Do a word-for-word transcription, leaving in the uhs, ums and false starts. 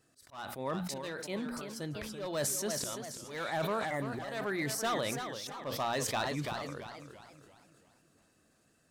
platform to their in-person P O S system, wherever and whatever you're selling, Shopify's got you covered.